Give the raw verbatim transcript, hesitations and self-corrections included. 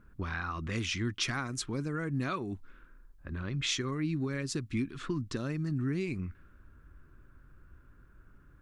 Well, there's your chance whether or no. And I'm sure he wears a beautiful diamond ring.